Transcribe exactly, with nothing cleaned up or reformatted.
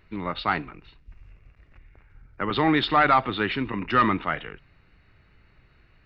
assignments. There was only slight opposition from German fighters.